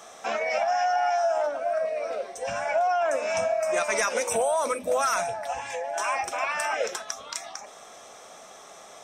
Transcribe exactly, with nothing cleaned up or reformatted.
อย่าขยับไม่โค้มันกลัว